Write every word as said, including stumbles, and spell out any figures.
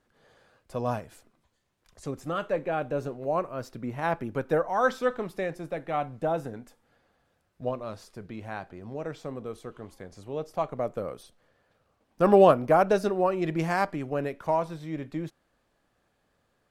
to life. So it's not that God doesn't want us to be happy, but there are circumstances that God doesn't want us to be happy. And what are some of those circumstances? Well, let's talk about those. Number one, God doesn't want you to be happy when it causes you to do